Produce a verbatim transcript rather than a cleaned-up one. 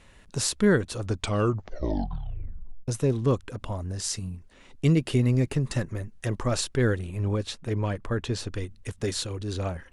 the spirits of the tired party as they looked upon this scene, indicating a contentment and prosperity in which they might participate if they so desired.